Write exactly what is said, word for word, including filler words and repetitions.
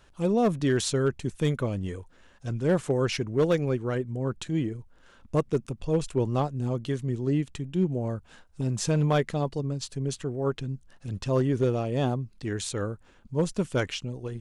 I love, dear sir, to think on you, and therefore should willingly write more to you, but that the post will not now give me leave to do more than send my compliments to Mister Wharton, and tell you that I am, dear sir, most affectionately,